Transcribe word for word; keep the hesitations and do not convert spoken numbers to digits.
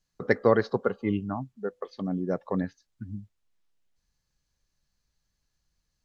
detectores tu perfil, ¿no? De personalidad con esto. Ujú.